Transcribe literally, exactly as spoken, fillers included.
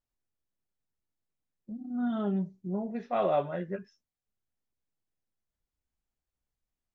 Não, não ouvi falar, mas deve-